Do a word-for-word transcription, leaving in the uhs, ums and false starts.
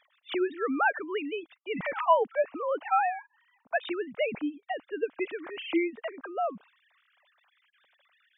She was remarkably neat in her whole personal attire, but she was dainty as to the fit of her shoes and gloves.